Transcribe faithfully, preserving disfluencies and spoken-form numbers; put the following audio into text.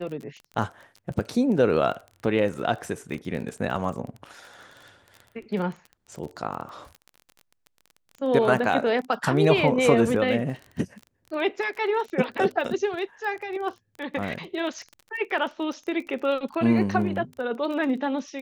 Kindle です。あ、やっぱ Kindle はとりあえずアクセスできるんですね、Amazon。できます。そうか。でもそう、なんだけどか、やっぱ紙紙ので本、そうね、です読よみたい。ね。めっちゃわかりますよ。私もめっちゃわかります。はい。いや、しっかりからそうしてるけど、こうれが紙だっん。たらどんなに楽しい